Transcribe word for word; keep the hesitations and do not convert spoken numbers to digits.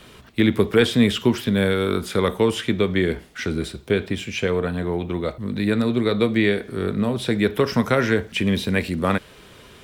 Ili potpredsjednik Skupštine Celakovski dobije šezdeset pet tisuća eura, njegova udruga. Jedna udruga dobije novce gdje točno kaže, čini mi se nekih dvanaest